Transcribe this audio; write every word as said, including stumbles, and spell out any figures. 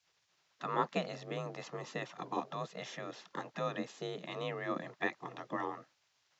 The market is being dismissive about those issues until they see any real impact on the ground.